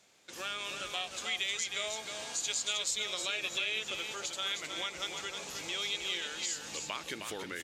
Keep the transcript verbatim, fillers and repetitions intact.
Ground about three days ago. It's just now seeing the light of day for the first time in one hundred million years. The Bakken Formation.